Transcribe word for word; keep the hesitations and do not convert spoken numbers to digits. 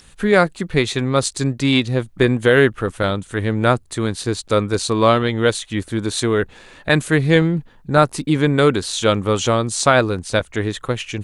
Preoccupation must indeed have been very profound for him not to insist on this alarming rescue through the sewer, and for him not to even notice Jean Valjean's silence after his question.